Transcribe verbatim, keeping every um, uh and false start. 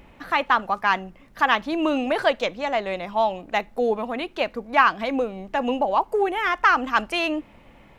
ใครต่ำกว่ากันขณะที่มึงไม่เคยเก็บที่อะไรเลยในห้องแต่กูเป็นคนที่เก็บทุกอย่างให้มึงแต่มึงบอกว่ากูเนี่ยนะต่ำถามจริง